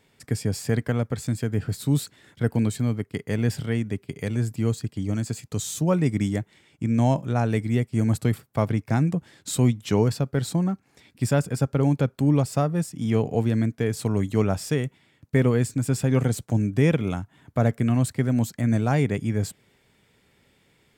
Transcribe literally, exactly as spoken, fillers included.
que se acerca a la presencia de Jesús, reconociendo de que Él es Rey, de que Él es Dios y que yo necesito su alegría y no la alegría que yo me estoy fabricando. ¿Soy yo esa persona? Quizás esa pregunta tú la sabes y yo obviamente solo yo la sé, pero es necesario responderla para que no nos quedemos en el aire y después